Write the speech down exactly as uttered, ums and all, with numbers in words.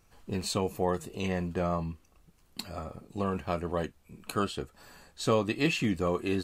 and so forth, and um, uh, learned how to write cursive. So the issue, though, is